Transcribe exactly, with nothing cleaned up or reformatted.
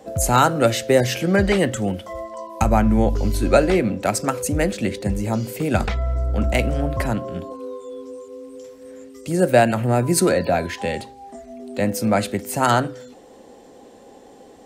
Zahn oder Speer schlimme Dinge tun, aber nur um zu überleben. Das macht sie menschlich, denn sie haben Fehler und Ecken und Kanten. Diese werden auch nochmal visuell dargestellt, denn zum Beispiel Zahn